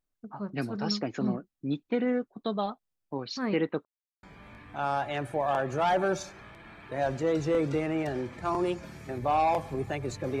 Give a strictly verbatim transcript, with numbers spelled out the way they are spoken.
あ、でも確かにその似てる言葉を知ってると。Uh, and for our drivers, to have J J, Denny, and Tony involved, we think it's going to be